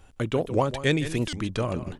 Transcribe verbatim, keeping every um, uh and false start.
I don't want anything to be done.